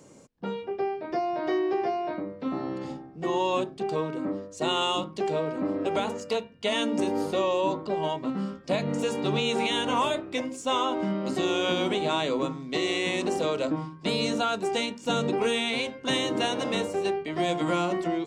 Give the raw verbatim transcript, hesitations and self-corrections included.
North Dakota, South Dakota, Nebraska, Kansas, Oklahoma, Texas, Louisiana, Arkansas, Missouri, Iowa, Minnesota. These are the states of the Great Plains, and the Mississippi River runs through